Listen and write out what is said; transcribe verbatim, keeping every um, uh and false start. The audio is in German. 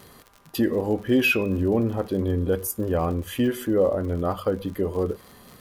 Die Europäische Union hat in den letzten Jahren viel für eine nachhaltigere